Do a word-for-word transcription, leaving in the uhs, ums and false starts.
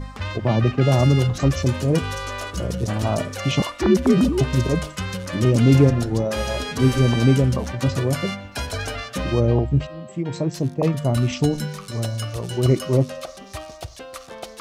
وبعد كده عملوا مسلسل تالت بتاع في شخصيتين جداد اللي هي ميجان وميجان وميجان بقوا في مسلسل واحد. وفي في مسلسل تاني بتاع ميشون و- وريك وريك